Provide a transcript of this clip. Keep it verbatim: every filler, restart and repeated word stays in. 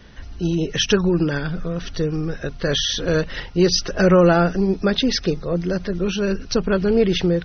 I szczególna w tym też jest rola Maciejskiego, dlatego że co prawda mieliśmy